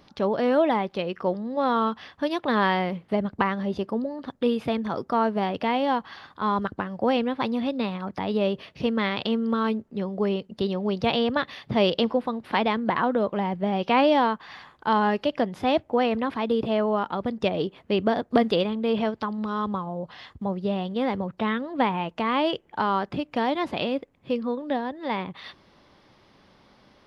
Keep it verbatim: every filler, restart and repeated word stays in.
Chủ yếu là chị cũng, ơ, thứ nhất là về mặt bằng thì chị cũng muốn th đi xem thử coi về cái, ơ, ờ, mặt bằng của em nó phải như thế nào. Tại vì khi mà em, ơ, nhượng quyền chị nhượng quyền cho em á, thì em cũng phân phải đảm bảo được là về cái, ơ, ờ, cái concept của em nó phải đi theo, ơ, ở bên chị. Vì bên bên chị đang đi theo tông, ơ, màu màu vàng với lại màu trắng, và cái, ờ, thiết kế nó sẽ thiên hướng đến là